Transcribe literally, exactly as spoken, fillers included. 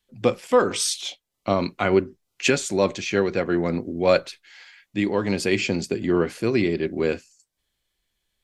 But first, um, I would just love to share with everyone what the organizations that you're affiliated with